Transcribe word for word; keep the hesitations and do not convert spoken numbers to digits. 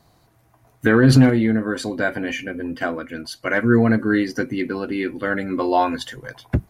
There is no universal definition of intelligence, but everyone agrees that the ability of learning belongs to it.